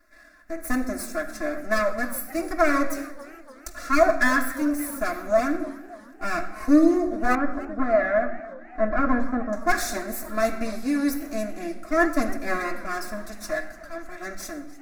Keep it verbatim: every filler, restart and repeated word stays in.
and sentence structure. Now let's think about how asking someone uh, who, what, where, and other simple questions might be used in a content area classroom to check comprehension.